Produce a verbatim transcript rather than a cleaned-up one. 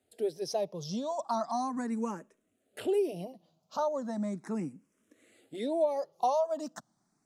to his disciples, you are already what? Clean. How were they made clean? You are already clean